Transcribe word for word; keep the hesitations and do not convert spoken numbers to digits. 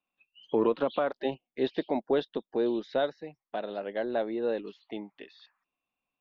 Por otra parte, este compuesto puede usarse para alargar la vida de los tintes.